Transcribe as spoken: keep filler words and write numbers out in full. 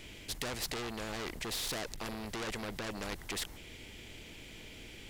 devastated, and I just sat on the edge of my bed and I just